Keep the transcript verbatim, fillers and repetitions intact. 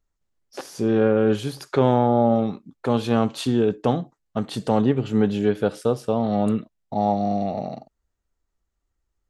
C'est euh, juste quand, quand j'ai un petit euh, temps, un petit temps libre, je me dis je vais faire ça, ça en, en,